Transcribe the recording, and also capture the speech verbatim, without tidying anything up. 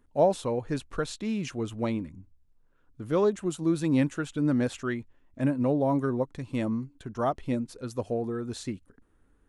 Also, his prestige was waning. The village was losing interest in the mystery, and it no longer looked to him to drop hints as the holder of the secret.